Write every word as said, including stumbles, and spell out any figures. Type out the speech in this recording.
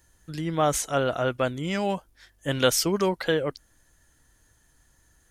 Limas al Albanio en la sudo kaj okcidento.